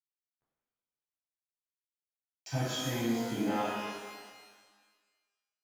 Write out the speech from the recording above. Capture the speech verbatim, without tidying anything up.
Touch screens do not